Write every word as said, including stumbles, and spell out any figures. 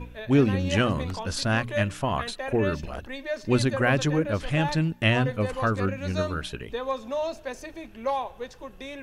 William Jones, a Sac and Fox quarterblood, was a graduate of Hampton and of Harvard University. There was no specific law which could deal